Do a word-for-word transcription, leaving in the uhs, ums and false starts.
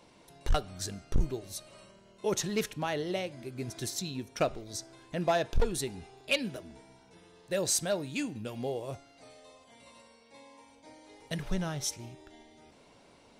pugs and poodles, or to lift my leg against a sea of troubles, and by opposing end them. They'll smell you no more. And when I sleep,